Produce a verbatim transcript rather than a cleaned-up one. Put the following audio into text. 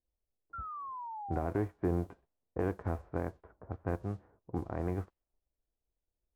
Dadurch sind L-Cassette-Kassetten um einiges